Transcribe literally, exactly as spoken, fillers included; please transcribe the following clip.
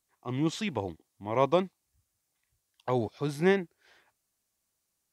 أن يصيبهم مرضا أو حزنا